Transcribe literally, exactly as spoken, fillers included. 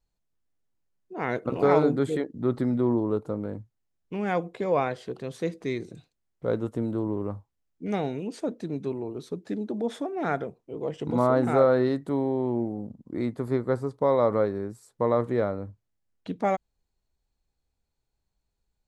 Não, Mas não tu é é algo do, que eu, chi- do time do Lula também. não é algo que eu acho, eu tenho certeza. Tu é do time do Lula. Não, não sou time do Lula, eu sou time do Bolsonaro. Eu gosto do Mas Bolsonaro. aí tu. E tu fica com essas palavras aí, essas palavreadas. Que palavra